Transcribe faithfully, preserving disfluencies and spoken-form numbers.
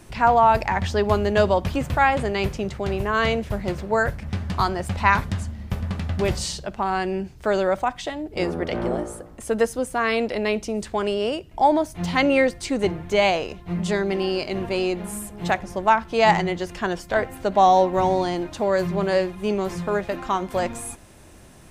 Kellogg actually won the Nobel Peace Prize in nineteen twenty-nine for his work on this pact, which upon further reflection is ridiculous. So this was signed in nineteen twenty-eight. Almost ten years to the day, Germany invades Czechoslovakia, and it just kind of starts the ball rolling towards one of the most horrific conflicts